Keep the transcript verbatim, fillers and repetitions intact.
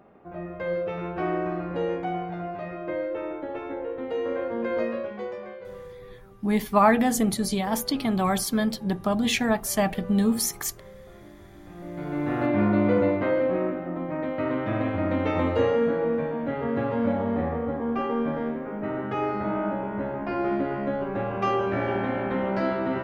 With Varga's enthusiastic endorsement, the publisher accepted Knopf's expansion.